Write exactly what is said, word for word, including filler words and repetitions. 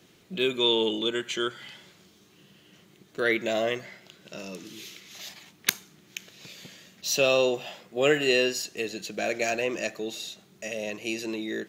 Dougal Literature, grade nine. Um, so what it is is it's about a guy named Eccles, and he's in the year